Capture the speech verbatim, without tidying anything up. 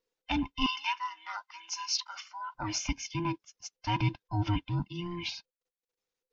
An A-level now consists of four or six units studied over two years.